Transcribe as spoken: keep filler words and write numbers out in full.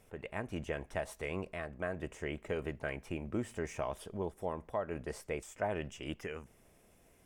But antigen testing and mandatory COVID nineteen booster shots will form part of the state's strategy to